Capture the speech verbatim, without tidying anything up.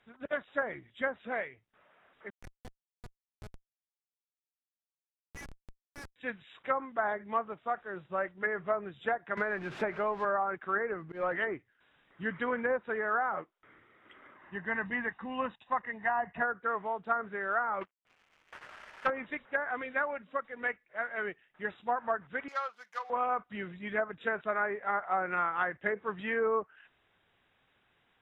Let's say, just say, if scumbag motherfuckers like may have found this jet come in and just take over on creative and be like, hey, you're doing this or you're out. You're going to be the coolest fucking guy character of all times or you're out. So you think that, I mean, that would fucking make, I mean, your Smart Mark videos would go up, you'd, you'd have a chance on I, on uh, I pay-per-view.